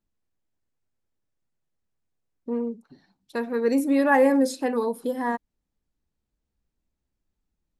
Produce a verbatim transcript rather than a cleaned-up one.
مم. مش عارفة، باريس بيقولوا عليها مش حلوة وفيها.